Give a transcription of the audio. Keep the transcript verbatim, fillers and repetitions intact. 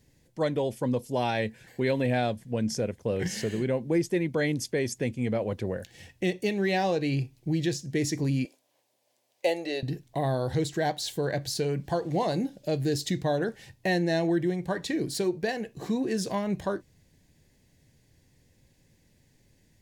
Brundle from The Fly, we only have one set of clothes so that we don't waste any brain space thinking about what to wear. In, in reality, we just basically ended our host wraps for episode part one of this two-parter, and now we're doing part two. So, Ben, who is on part